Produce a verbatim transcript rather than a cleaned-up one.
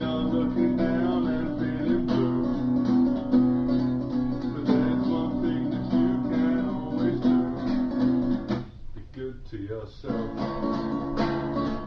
Looking down and feeling blue. But there's one thing that you can always do. Be good to yourself.